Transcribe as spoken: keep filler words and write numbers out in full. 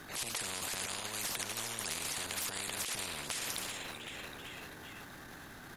Pinto had always been lonely and afraid of change.